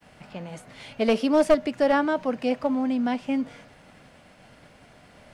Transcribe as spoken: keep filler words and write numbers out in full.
Elegimos el pictograma porque es como una imagen